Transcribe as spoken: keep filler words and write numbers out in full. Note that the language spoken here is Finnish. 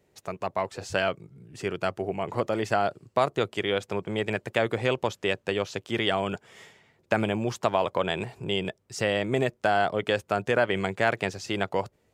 tapauksessa ja siirrytään puhumaan kohta lisää partiokirjoista, mutta mietin, että käykö helposti, että jos se kirja on tämmöinen mustavalkoinen, niin se menettää oikeastaan terävimmän kärkensä siinä kohtaa,